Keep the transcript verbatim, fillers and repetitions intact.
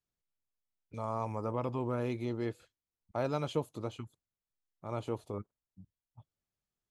اه، ما ده برضه بقى يجي بيف. اي اللي انا شفته ده، شفته. انا شفته ده.